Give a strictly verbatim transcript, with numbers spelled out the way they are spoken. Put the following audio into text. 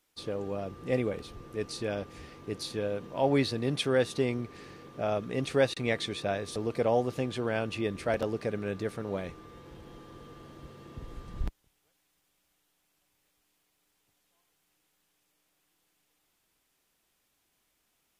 So, uh, anyways, it's uh, it's uh, always an interesting, um, interesting exercise to look at all the things around you and try to look at them in a different way.